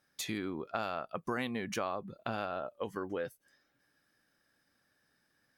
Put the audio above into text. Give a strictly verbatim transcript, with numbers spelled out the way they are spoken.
to uh, a brand new job uh, over with